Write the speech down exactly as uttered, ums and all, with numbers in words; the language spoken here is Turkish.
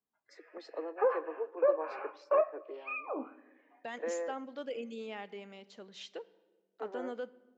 Çıkmış Adana kebabı burada başka bir şey tabii yani. Ben ee, İstanbul'da da en iyi yerde yemeye çalıştım. Adana'da